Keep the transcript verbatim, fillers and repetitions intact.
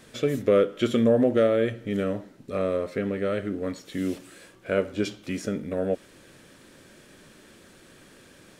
Actually, but just a normal guy, you know, uh, family guy who wants to have just decent, normal